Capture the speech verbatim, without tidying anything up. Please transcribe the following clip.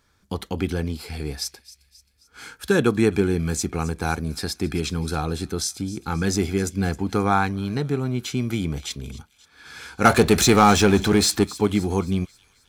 od obydlených hvězd. V té době byly meziplanetární cesty běžnou záležitostí a mezihvězdné putování nebylo ničím výjimečným. Rakety přivážely turisty k podivuhodným